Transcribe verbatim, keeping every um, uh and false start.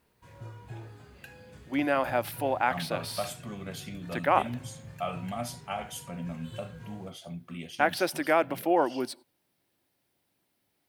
We now have full access to God. Access to God before was